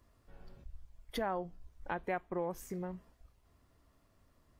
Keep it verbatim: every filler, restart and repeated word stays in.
Tchau, até a próxima.